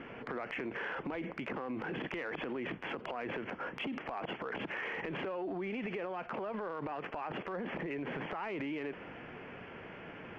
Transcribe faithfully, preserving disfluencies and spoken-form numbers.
production might become scarce, at least supplies of cheap phosphorus. And so we need to get a lot cleverer about phosphorus in society, and it's